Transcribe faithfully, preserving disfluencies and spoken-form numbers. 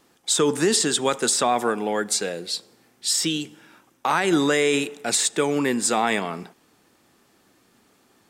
So this is what the sovereign Lord says. See, I lay a stone in Zion,